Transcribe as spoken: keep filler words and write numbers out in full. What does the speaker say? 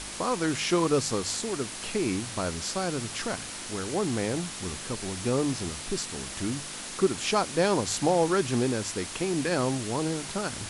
Father showed us a sort of cave by the side of the track where one man, with a couple of guns and a pistol or two, could have shot down a small regiment as they came down one at a time.